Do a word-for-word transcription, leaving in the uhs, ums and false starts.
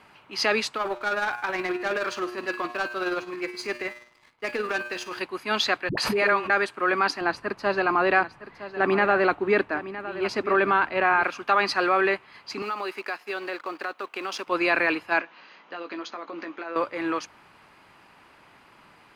y se ha visto abocada a la inevitable resolución del contrato de dos mil diecisiete, ya que durante su ejecución se apreciaron graves problemas en las cerchas de la madera laminada de la cubierta, y ese problema era, resultaba insalvable sin una modificación del contrato que no se podía realizar, dado que no estaba contemplado en los